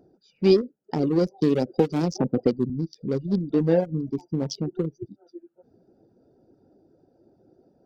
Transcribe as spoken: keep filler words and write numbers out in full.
Située à l'ouest de la province en Patagonie, la ville demeure une destination touristique.